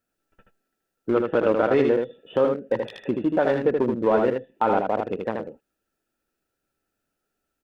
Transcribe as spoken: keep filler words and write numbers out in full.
Los ferrocarriles son exquisitamente puntuales a la par que caros.